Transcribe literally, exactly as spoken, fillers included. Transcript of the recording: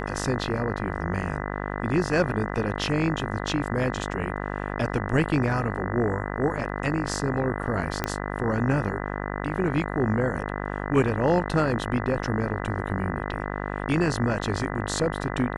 essentiality of the man, it is evident that a change of the chief magistrate at the breaking out of a war or at any similar crisis for another, even of equal merit, would at all times be detrimental to the community, inasmuch as it would substitute